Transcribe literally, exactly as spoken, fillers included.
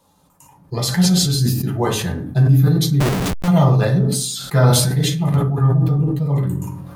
Les cases es distribueixen en diferents nivells paral·lels que segueixen el recorregut de la ruta del riu.